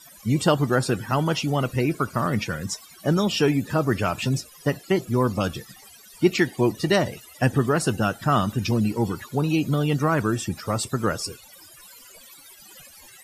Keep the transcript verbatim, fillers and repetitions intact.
You tell Progressive how much you want to pay for car insurance, and they'll show you coverage options that fit your budget. Get your quote today at Progressive dot com to join the over twenty-eight million drivers who trust Progressive.